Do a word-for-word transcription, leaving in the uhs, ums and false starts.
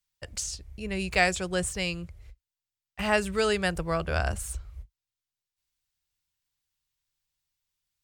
you know, you guys are listening has really meant the world to us.